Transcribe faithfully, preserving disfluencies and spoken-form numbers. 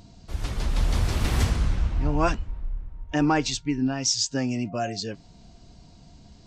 You know what? That might just be the nicest thing anybody's ever...